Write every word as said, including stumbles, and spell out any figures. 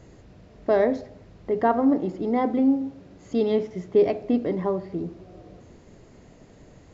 First, the Government is enabling seniors to stay active and healthy.